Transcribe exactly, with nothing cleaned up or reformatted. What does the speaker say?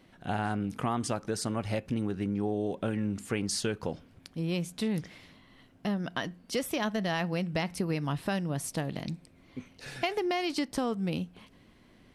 um, crimes like this are not happening within your own friend circle. Yes, true. Um, just the other day, I went back to where my phone was stolen, and the manager told me,